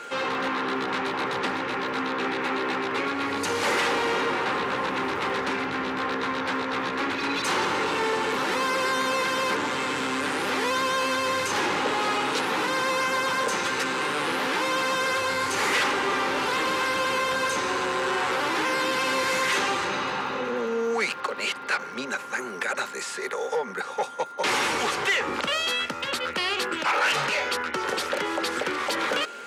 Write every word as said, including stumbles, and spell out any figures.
Minas dan ganas de ser hombre. Oh, oh, oh. ¡Usted! ¡Arranque!